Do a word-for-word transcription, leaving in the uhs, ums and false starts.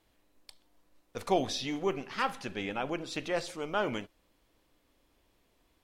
Of course, you wouldn't have to be, and I wouldn't suggest for a moment